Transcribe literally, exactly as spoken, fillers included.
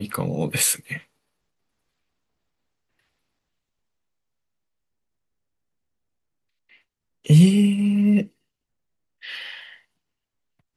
いいかもですね。ええ